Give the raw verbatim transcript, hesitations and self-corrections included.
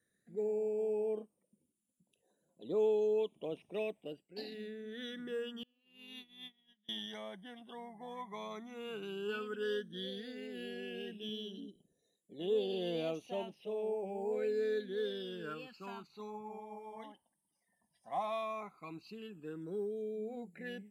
гор. Лютость, кротость племени, и один другого не вредили. Лесом сой, лесом сой, страхом сильным укрепили.